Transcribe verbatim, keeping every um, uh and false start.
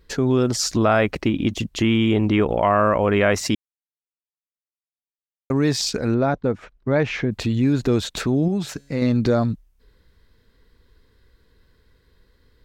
tools like the E G G and the O R or the I C? There is a lot of pressure to use those tools, and um,